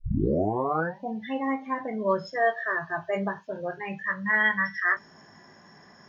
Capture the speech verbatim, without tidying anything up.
คงให้ได้แค่เป็น voucher ค่ะกับเป็นบัตรส่วนลดในครั้งหน้านะคะ